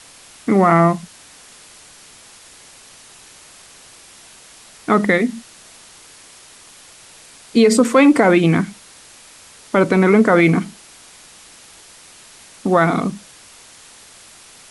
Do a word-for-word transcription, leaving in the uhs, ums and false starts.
Wow. Ok. Y eso fue en cabina, para tenerlo en cabina. Wow.